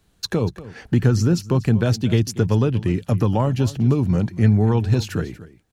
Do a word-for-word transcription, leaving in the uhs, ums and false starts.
Scope, because this book investigates the validity of the largest movement in world history.